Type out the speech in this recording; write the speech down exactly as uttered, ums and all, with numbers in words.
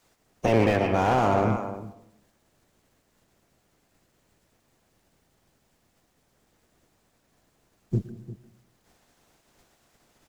En verdad.